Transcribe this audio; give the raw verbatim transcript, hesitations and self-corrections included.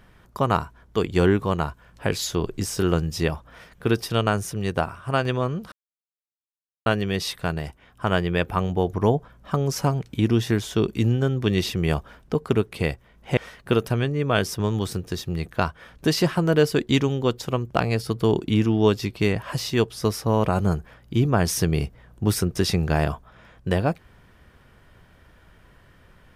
거나 또 열거나 할 수 있을런지요? 그렇지는 않습니다. 하나님은 하나님의 시간에 하나님의 방법으로 항상 이루실 수 있는 분이시며 또 그렇게 해. 그렇다면 이 말씀은 무슨 뜻입니까? 뜻이 하늘에서 이룬 것처럼 땅에서도 이루어지게 하시옵소서라는 이 말씀이 무슨 뜻인가요? 내가